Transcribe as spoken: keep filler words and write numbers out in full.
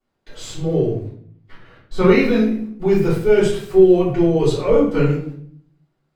small. So even with the first four doors open,